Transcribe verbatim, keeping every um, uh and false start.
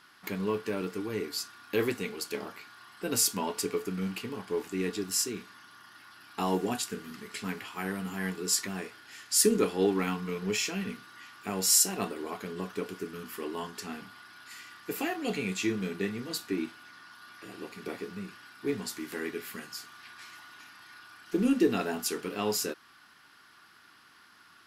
and looked out at the waves. Everything was dark. Then a small tip of the moon came up over the edge of the sea. Al watched the moon. It climbed higher and higher into the sky. Soon the whole round moon was shining. Al sat on the rock and looked up at the moon for a long time. "If I am looking at you, moon, then you must be uh, looking back at me. We must be very good friends." The moon did not answer, but Al said,